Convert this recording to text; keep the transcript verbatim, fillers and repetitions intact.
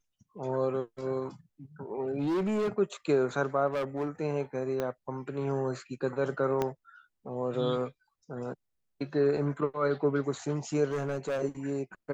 और ये भी है कुछ के सर बार बार बोलते हैं कि अरे आप कंपनी हो, इसकी कदर करो, और हम्म। अ, एक एम्प्लॉय को बिल्कुल सिंसियर रहना चाहिए,